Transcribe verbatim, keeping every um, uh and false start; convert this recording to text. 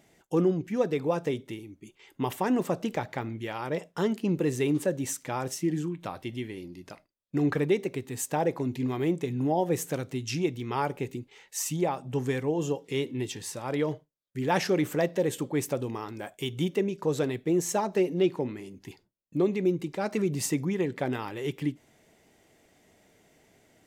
o non più adeguate ai tempi, ma fanno fatica a cambiare anche in presenza di scarsi risultati di vendita. Non credete che testare continuamente nuove strategie di marketing sia doveroso e necessario? Vi lascio riflettere su questa domanda e ditemi cosa ne pensate nei commenti. Non dimenticatevi di seguire il canale e cliccare